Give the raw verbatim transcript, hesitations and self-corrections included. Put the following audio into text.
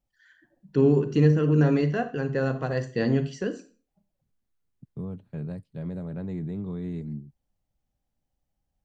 ¿Tú tienes alguna meta planteada para este año quizás? Yo, la verdad es que la meta más grande que tengo es,